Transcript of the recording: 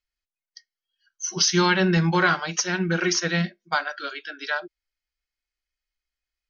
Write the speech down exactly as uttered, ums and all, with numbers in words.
Fusioaren denbora amaitzean berriz ere banatu egiten dira.